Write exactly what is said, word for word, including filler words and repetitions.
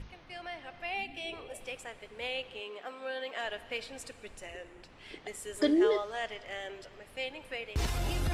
I can feel my heart breaking, mistakes I've been making. I'm running out of patience to pretend. This isn't how I'll let it end. My fading, fading.